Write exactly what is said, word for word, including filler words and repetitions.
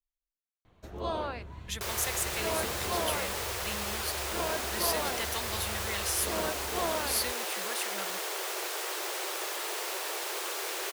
Je pensais que c'était les autres qui tuaient, des monstres, de ceux qui t'attendent dans une ruelle sombre, ceux où tu vois sur la route.